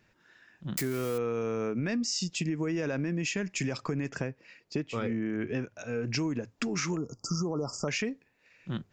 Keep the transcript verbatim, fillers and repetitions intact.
mmh. que euh, même si tu les voyais à la même échelle, tu les reconnaîtrais. Tu sais, tu, ouais. euh, Joe, il a toujours, toujours l'air fâché. Mmh.